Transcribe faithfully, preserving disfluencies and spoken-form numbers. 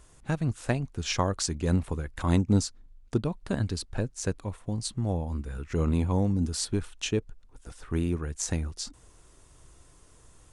Having thanked the sharks again for their kindness, the doctor and his pet set off once more on their journey home in the swift ship with the three red sails.